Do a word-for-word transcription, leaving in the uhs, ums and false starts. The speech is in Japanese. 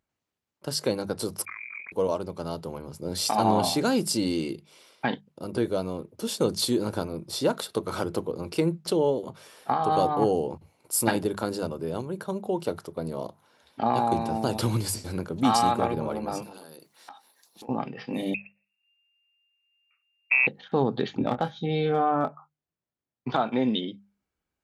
確かになんかちょっと、ところはあるのかなと思います。あの、しあの、市あ街地、あ、はい。あの、というか、あの、都市の中なんかあの、市役所とかがあるところ、あの、県庁とかあをあ、はい。繋いでる感じなので、あんまり観光客とかには役に立たないとあ思うんですよ。なんかビーチあ、ああ、に行くだけでもありなるほど、ます。はなるほど。い。そうなんですね。え、そうですね、私は、まあ、年に